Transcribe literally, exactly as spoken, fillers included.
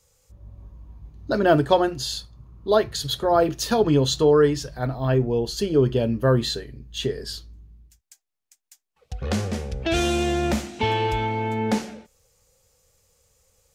Let me know in the comments, like, subscribe, tell me your stories, and I will see you again very soon. Cheers.